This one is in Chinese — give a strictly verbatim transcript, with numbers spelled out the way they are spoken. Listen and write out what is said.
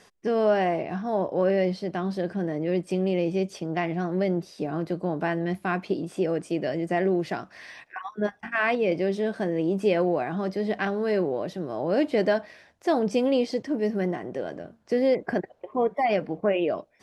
对，然后我也是当时可能就是经历了一些情感上的问题，然后就跟我爸那边发脾气，我记得就在路上，然后呢，他也就是很理解我，然后就是安慰我什么，我就觉得这种经历是特别特别难得的，就是可能以后再也不会有。